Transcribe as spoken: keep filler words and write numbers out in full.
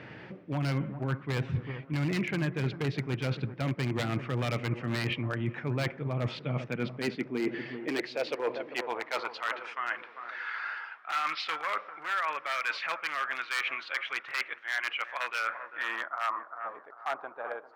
want to work with, you know, an intranet that is basically just a dumping ground for a lot of information, where you collect a lot of stuff that is basically inaccessible to people because it's hard to find. Um, so what we're all about is helping organizations actually take advantage of all the, the, um, the content that it's